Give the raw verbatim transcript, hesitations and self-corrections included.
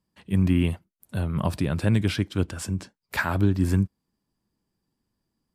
in die, ähm, auf die Antenne geschickt wird, das sind Kabel, die sind